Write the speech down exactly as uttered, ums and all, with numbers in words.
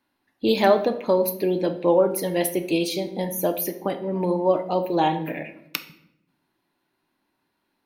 He held the post through the board's investigation and subsequent removal of Lander.